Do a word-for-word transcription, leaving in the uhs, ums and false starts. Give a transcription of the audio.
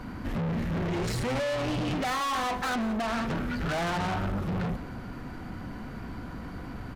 They say that I'm not proud.